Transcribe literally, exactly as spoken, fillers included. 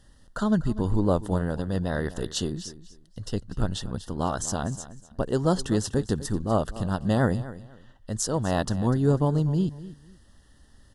Common people who love one another may marry if they choose, and take the punishment which the law assigns, but illustrious victims who love cannot marry, and so, my Atamor, you have only me.